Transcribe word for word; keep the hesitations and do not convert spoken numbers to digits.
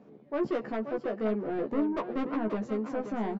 Once you're comforted them, right, then knock them out of their senses ah.